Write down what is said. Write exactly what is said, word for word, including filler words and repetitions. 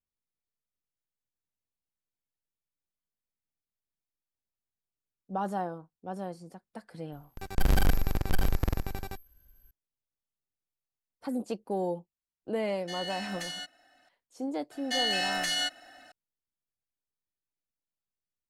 맞아요. 맞아요. 진짜 딱 그래요. 사진 찍고. 네, 맞아요. 진짜 팀전이라.